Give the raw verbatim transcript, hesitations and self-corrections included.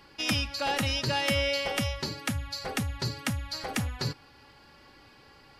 कर गए।